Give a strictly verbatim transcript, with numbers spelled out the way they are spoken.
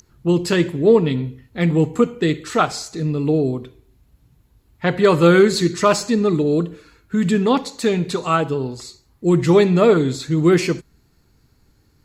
will take warning and will put their trust in the Lord. Happy are those who trust in the Lord, who do not turn to idols or join those who worship